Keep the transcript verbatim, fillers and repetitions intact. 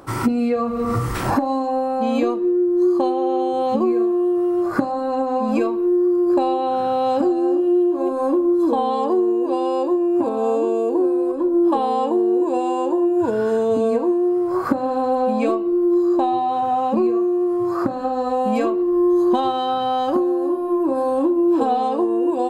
yo, ho, yo, ho, yo, ho, yo, ho, ho, ho, yo, ho.